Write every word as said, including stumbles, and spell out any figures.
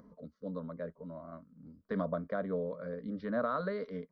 confondono magari con una, un tema bancario eh, in generale, e